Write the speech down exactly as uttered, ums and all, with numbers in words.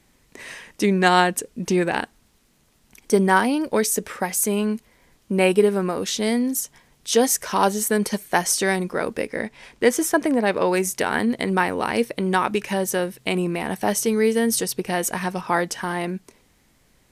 Do not do that. Denying or suppressing negative emotions just causes them to fester and grow bigger. This is something that I've always done in my life, and not because of any manifesting reasons, just because I have a hard time